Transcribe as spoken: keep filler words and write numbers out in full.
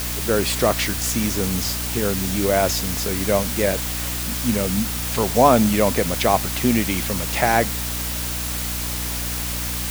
very structured seasons here in the U S, and so you don't get, you know, for one, you don't get much opportunity from a tag